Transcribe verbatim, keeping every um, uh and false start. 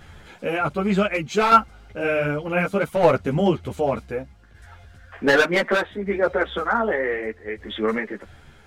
eh, a tuo avviso è già eh, un allenatore forte, molto forte? Nella mia classifica personale è, è sicuramente